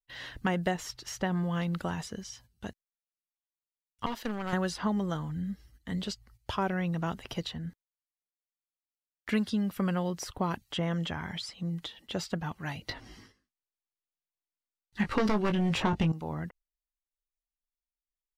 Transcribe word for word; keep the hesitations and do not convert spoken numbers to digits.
my best stem wine glasses, but often when I was home alone and just pottering about the kitchen, drinking from an old squat jam jar seemed just about right. I pulled a wooden chopping board,